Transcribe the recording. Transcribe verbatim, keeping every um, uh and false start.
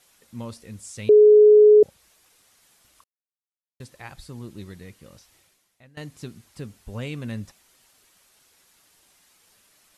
most insane. Just absolutely ridiculous. And then to, to blame an entire